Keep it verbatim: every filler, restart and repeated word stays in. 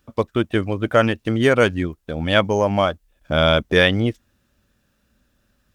по сути, в музыкальной семье родился. У меня была мать, э, пианист.